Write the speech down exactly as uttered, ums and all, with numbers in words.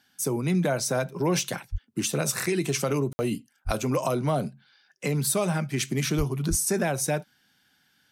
سه و نیم درصد رشد کرد، بیشتر از خیلی کشور اروپایی از جمله آلمان. امسال هم پیش بینی شده حدود سه درصد